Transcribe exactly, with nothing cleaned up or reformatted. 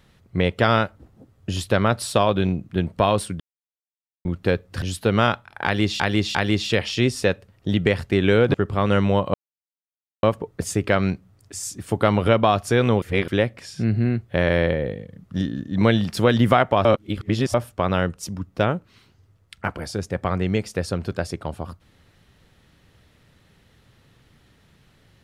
Mais quand, justement, tu sors d'une, d'une passe ou, ou tu justement aller, aller, aller chercher cette liberté-là, de prendre un mois off, c'est comme... Il faut comme rebâtir nos réflexes. Mm-hmm. Euh, moi, tu vois, l'hiver passé, j'ai off pendant un petit bout de temps. Après ça, c'était pandémique, c'était somme toute assez confortable.